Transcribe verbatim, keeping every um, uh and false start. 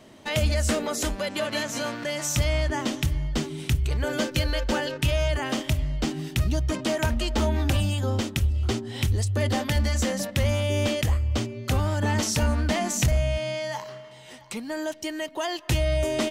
A ella somos superiores, son de seda, que no lo tiene cualquiera. Yo te quiero aquí conmigo, la espera me desespera. Corazón de seda, que no lo tiene cualquiera.